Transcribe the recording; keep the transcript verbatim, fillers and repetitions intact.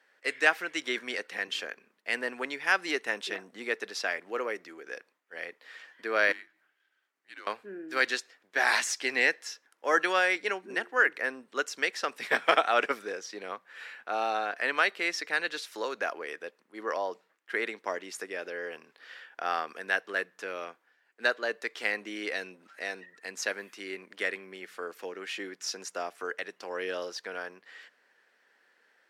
it definitely gave me attention. And then when you have the attention, yeah. you get to decide, what do I do with it, right? Do I, you know, hmm. do I just bask in it? Or do I, you know, network and let's make something out of this, you know? Uh, and in my case, it kind of just flowed that way, that we were all creating parties together, and um, and that led to and that led to Candy and and and Seventeen getting me for photo shoots and stuff, for editorials, gonna. And